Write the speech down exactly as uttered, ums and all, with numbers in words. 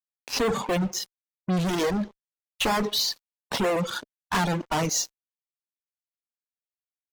lluwchwynt, lun, jobs, clwch, arfbais.